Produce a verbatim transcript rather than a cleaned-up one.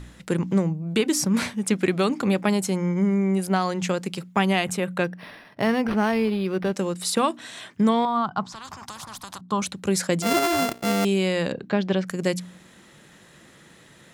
ну, бебисом, типа ребенком. Я понятия не знала ничего о таких понятиях, как anxiety и вот это вот все. Но абсолютно точно, что это то, что происходило. И каждый раз, когда